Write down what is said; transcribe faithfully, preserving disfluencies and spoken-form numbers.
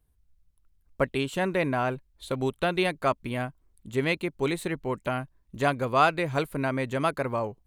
Petition ਦੇ ਨਾਲ ਸਬੂਤਾਂ ਦੀਆਂ ਕਾਪੀਆਂ ਜਿਵੇਂ ਕਿ ਪੁਲਿਸ ਰਿਪੋਰਟਾਂ ਜਾਂ ਗਵਾਹ ਦੇ ਹਲਫ਼ਨਾਮੇ ਜਮ੍ਹਾਂ ਕਰਵਾਓ।